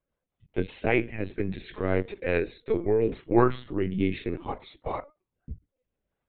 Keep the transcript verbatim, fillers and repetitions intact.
The site has been described as the world's worst radiation hotspot.